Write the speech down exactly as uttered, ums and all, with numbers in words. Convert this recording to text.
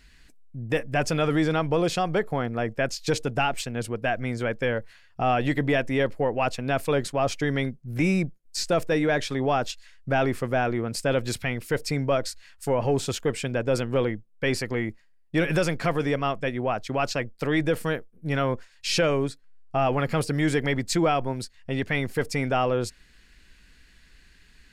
th- that's another reason I'm bullish on Bitcoin. Like, that's just adoption is what that means right there. Uh, you could be at the airport watching Netflix while streaming the stuff that you actually watch value for value, instead of just paying fifteen bucks for a whole subscription that doesn't really basically, you know, it doesn't cover the amount that you watch. You watch like three different, you know, shows. Uh, when it comes to music, maybe two albums, and you're paying fifteen dollars.